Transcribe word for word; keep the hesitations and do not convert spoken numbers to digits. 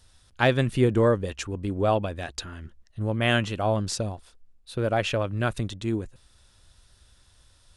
Ivan Fyodorovitch will be well by that time, and will manage it all himself, so that I shall have nothing to do with it.